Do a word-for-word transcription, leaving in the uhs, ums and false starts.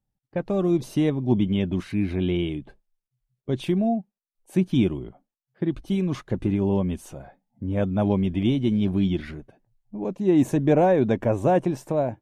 которую все в глубине души жалеют. Почему? Цитирую. «Хребтинушка переломится, ни одного медведя не выдержит. Вот я и собираю доказательства,